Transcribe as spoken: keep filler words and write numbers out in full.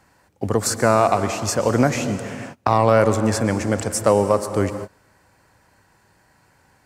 obrovská a liší se od naší, ale rozhodně se nemůžeme představovat to,